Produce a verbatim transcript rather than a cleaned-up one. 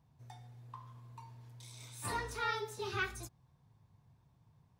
Sometimes you have to